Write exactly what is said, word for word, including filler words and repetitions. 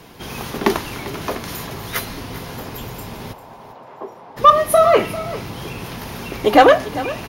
Come inside. You coming? You coming?